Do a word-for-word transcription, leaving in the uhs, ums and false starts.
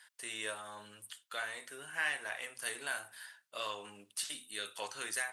Thì, ờ, cái thứ hai là em thấy là, ờ, chị, ờ, có thời gian